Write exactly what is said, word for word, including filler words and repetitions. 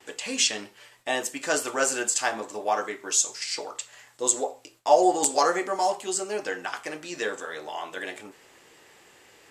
precipitation, and it's because the residence time of the water vapor is so short. Those all of those water vapor molecules in there, they're not going to be there very long. They're going to